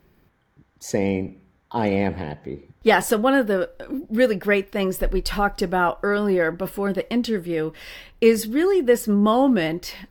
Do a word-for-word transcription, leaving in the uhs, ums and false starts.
saying, I am happy. Yeah, so one of the really great things that we talked about earlier before the interview is really this moment